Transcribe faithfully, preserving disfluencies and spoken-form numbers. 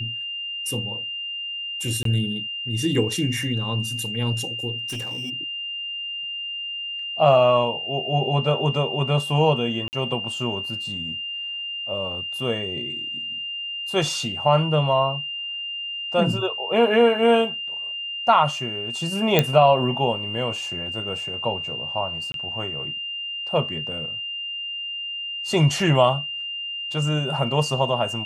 怎么，就是你你是有兴趣，然后你是怎么样走过这条路？呃，我我我的我的我的所有的研究都不是我自己呃最最喜欢的吗？但是嗯我因为因为因为大学，其实你也知道，如果你没有学这个学够久的话，你是不会有特别的兴趣吗？就是很多时候都还是